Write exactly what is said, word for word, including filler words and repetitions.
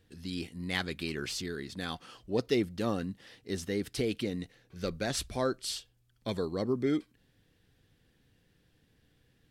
the Navigator series. Now, what they've done is they've taken the best parts of a rubber boot